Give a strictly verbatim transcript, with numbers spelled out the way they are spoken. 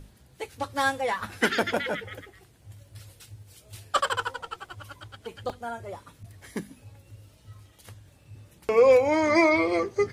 TikTok na lang kaya. TikTok na lang kaya.